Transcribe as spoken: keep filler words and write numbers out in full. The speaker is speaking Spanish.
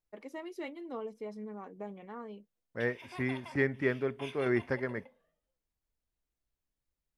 porque ese es mi sueño, no le estoy haciendo daño a nadie. Eh, sí, sí entiendo el punto de vista que me